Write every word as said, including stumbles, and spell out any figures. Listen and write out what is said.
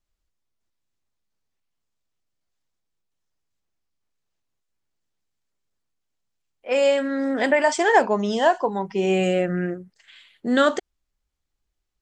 Em, en relación a la comida, como que em, no